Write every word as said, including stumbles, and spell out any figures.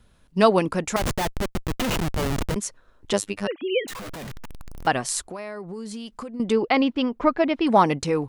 No one could trust that magician, for instance, just because he is crooked. But a square woozy couldn't do anything crooked if he wanted to.